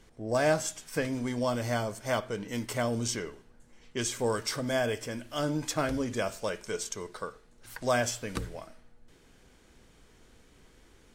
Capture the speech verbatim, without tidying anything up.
Last thing we want to have happen in Kalamazoo is for a traumatic and untimely death like this to occur. Last thing we want.